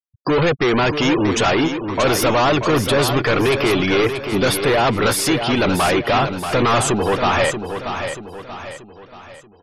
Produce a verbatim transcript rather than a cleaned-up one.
کوہ پیما کی اونچائی اور زوال کو جذب کرنے کے لیے دستیاب رسی کی لمبائی کا تناسب ہوتا ہے۔